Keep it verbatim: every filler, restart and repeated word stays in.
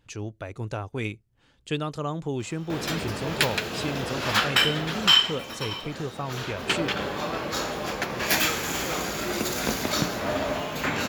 主白宫大会。正当特朗普宣布参选总统，现任总统拜登立刻在推特发文表示，